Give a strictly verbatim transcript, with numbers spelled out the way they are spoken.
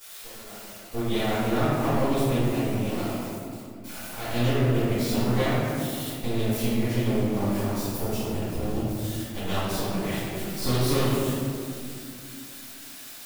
Bagaimana harus mengingat and everybody makes some again, and then a few years ago we bought a house, unfortunately, and now it's on again. So, so